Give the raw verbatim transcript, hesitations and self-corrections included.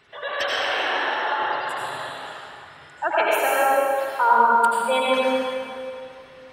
Okay, so um, in